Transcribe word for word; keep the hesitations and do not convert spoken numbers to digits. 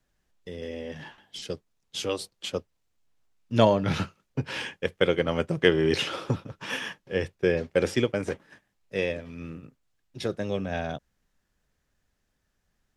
Eh, yo, yo, yo, no, no, espero que no me toque vivirlo. Este, pero sí lo pensé. Em, yo tengo una,